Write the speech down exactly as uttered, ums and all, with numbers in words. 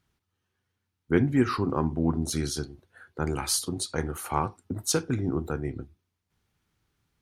Wenn wir schon am Bodensee sind, dann lasst uns eine Fahrt im Zeppelin unternehmen.